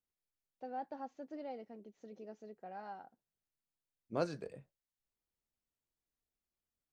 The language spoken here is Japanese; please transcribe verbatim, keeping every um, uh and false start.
多分あとはっさつぐらいで完結する気がするから、マジで